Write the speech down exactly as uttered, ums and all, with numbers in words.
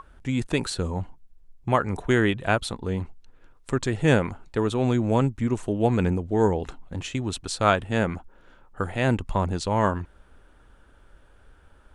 "Do you think so?" Martin queried absently, for to him there was only one beautiful woman in the world, and she was beside him, her hand upon his arm.